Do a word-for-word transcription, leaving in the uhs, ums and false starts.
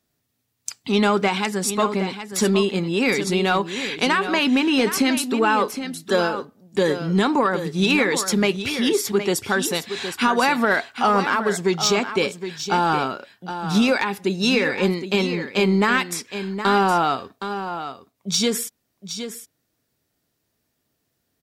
you know, that hasn't spoken you know, that hasn't to spoken me in years, you know, years, and I've know? made many and attempts made throughout many attempts the the, the number of the years number to make peace to with, make this person. with this person. However, However um, I was rejected, um, I was rejected uh, uh, year after year, year and, after and, year and, and not, and, and not uh, uh, just, just,